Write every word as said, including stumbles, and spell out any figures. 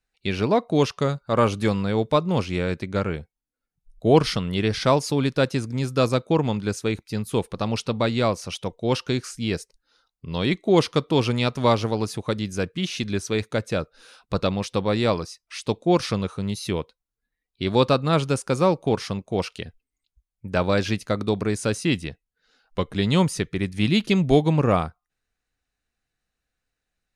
И жила кошка, рожденная у подножья этой горы. Коршун не решался улетать из гнезда за кормом для своих птенцов, потому что боялся, что кошка их съест. Но и кошка тоже не отваживалась уходить за пищей для своих котят, потому что боялась, что коршун их унесет. И вот однажды сказал коршун кошке: «Давай жить как добрые соседи. Поклянемся перед великим богом Ра,